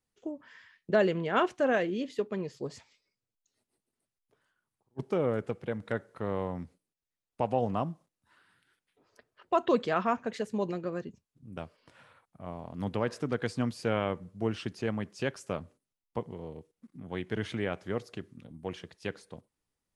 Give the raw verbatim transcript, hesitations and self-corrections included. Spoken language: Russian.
дали мне автора, и все понеслось. Круто, это прям как э, по волнам. В потоке, ага, как сейчас модно говорить. Да. Uh, ну, давайте тогда коснемся больше темы текста. Вы перешли от верстки больше к тексту.